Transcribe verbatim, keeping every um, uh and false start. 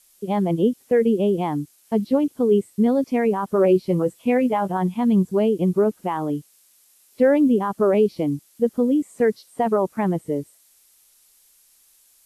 p m and eight thirty a m A joint police-military operation was carried out on Hemmings Way in Brook Valley. During the operation, the police searched several premises.